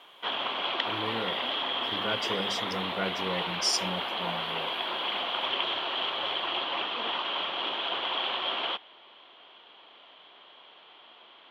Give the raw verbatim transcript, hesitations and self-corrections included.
Amira, congratulations on graduating summa cum laude.